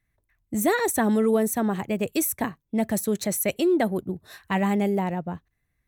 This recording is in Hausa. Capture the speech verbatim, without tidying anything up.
Za a samu ruwan sama haɗe da iska na kaso casa'in da hudu a ranar Laraba.